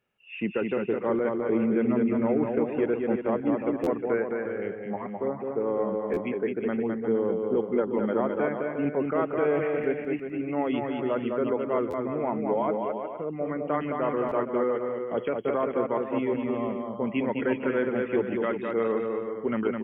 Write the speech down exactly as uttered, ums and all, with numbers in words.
Și pe această cale îi îndemnăm din nou să fie responsabili, să poarte mască, să evite cât mai mult locurile aglomerate. Din păcate, restricții noi la nivel local nu am luat momentan, dar dacă această rată va fi în continuă creștere, vom fi obligați să punem